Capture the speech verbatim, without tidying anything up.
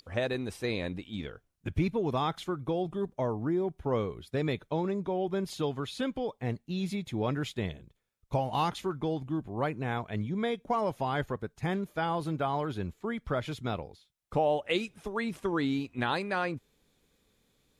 or head in the sand either. The people with Oxford Gold Group are real pros. They make owning gold and silver simple and easy to understand. Call Oxford Gold Group right now, and you may qualify for up to ten thousand dollars in free precious metals. Call eight three three, nine nine